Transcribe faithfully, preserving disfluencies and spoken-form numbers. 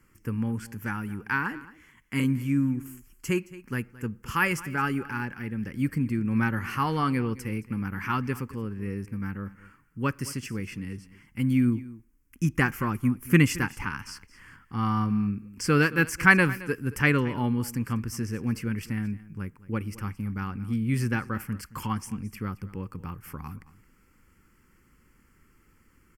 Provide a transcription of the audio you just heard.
the most value add, and you take like the highest value add item that you can do, no matter how long it will take, no matter how difficult it is, no matter what the situation is, and you eat that frog, you finish that task. Um, so that that's kind of the, the title almost encompasses it once you understand like what he's talking about, and he uses that reference constantly throughout the book about a frog.